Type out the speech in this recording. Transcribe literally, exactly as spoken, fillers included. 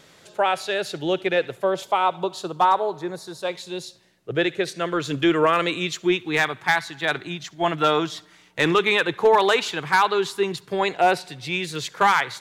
Process of looking at the first five books of the Bible, Genesis, Exodus, Leviticus, Numbers, and Deuteronomy. Each week we have a passage out of each one of those and looking at the correlation of how those things point us to Jesus Christ.